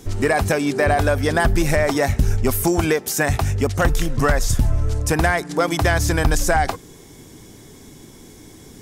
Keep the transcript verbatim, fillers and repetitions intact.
Did I tell you that I love your nappy hair, yeah? Your full lips and your perky breasts. Tonight, when we dancing in the sack.